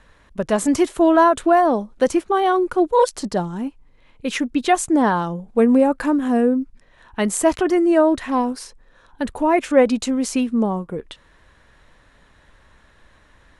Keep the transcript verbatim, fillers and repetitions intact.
But doesn't it fall out well that if my uncle was to die, it should be just now, when we are come home, and settled in the old house, and quite ready to receive Margaret.